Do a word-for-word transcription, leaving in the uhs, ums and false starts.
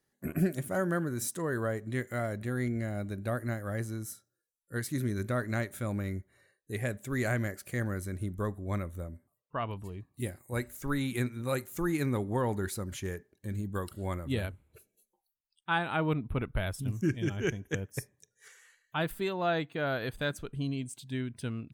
if I remember the story right, uh, during uh, the Dark Knight Rises, or excuse me, the Dark Knight filming, they had three IMAX cameras and he broke one of them. Probably. Yeah, like three in like three in the world or some shit, and he broke one of yeah. them. Yeah, I I wouldn't put it past him, and I think that's. I feel like uh, if that's what he needs to do to